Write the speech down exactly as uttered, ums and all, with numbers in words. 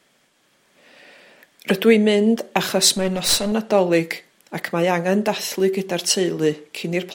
Rydw i'n mynd achos mae noson Nadolig ac mae angen dathlu gyda'r teulu cyn i'r